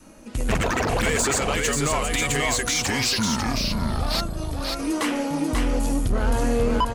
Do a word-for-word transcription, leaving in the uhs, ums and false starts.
This is an Item North D J's exclusive.